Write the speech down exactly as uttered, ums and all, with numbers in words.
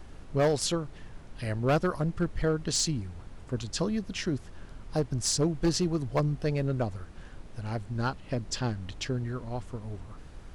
Well, sir, I am rather unprepared to see you, for to tell you the truth, I've been so busy with one thing and another that I've not had time to turn your offer over.